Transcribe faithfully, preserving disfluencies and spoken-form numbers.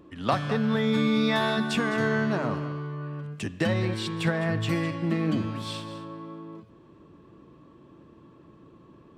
Reluctantly I turn on today's tragic news.